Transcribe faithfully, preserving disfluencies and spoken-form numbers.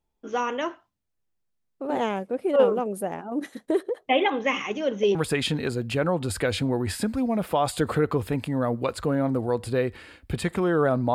Giòn đâu. Vậy à, có khi nào ừ. lòng giả không? Đấy lòng giả chứ còn gì. Conversation is a general discussion where we simply want to foster critical thinking around what's going on in the world today, particularly around